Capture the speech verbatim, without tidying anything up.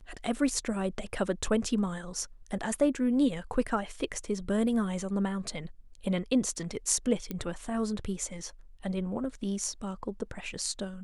At every stride they covered twenty miles, and as they drew near, Quickeye fixed his burning eyes on the mountain. In an instant it split into a thousand pieces, and in one of these sparkled the precious stone.